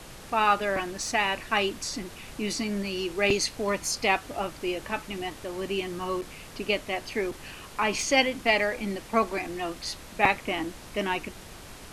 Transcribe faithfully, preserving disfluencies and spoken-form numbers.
father on the sad heights and using the raised fourth step of the accompaniment, the Lydian mode, to get that through. I said it better in the program notes back then than I could